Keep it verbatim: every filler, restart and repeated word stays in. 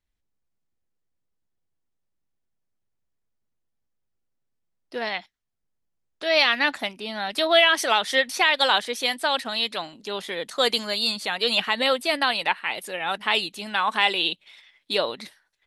对。对呀，那肯定啊，就会让是老师下一个老师先造成一种就是特定的印象，就你还没有见到你的孩子，然后他已经脑海里有。